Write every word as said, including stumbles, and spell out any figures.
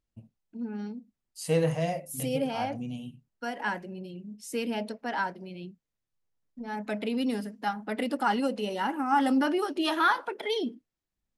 हम्म। सिर है सिर लेकिन है आदमी नहीं। पर आदमी नहीं, सिर है तो पर आदमी नहीं। यार पटरी भी नहीं हो सकता, पटरी तो काली होती है यार, हाँ लंबा भी होती है हाँ पटरी।